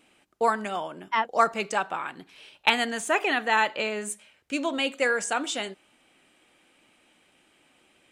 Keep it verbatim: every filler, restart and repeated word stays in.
or known Absolutely. Or picked up on. And then the second of that is people make their assumption.